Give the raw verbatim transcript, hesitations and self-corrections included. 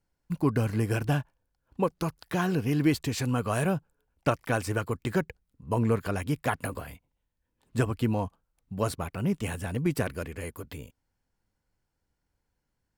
को डरले गर्दा म तत्काल रेलवे स्टेसनमा गएर तत्काल सेवाको टिकट बङ्गलोरका लागि काट्न गएँ, जबकि म बसबाट नै त्यहाँ जाने विचार गरिरहेको थिएँ।